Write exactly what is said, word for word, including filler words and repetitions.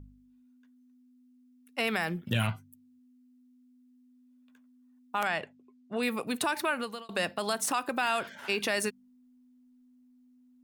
Amen. Yeah. All right. We've we've talked about it a little bit, but let's talk about H I's